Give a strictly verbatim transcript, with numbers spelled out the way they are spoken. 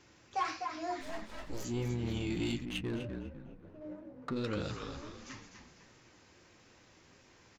Зимний вечер в горах.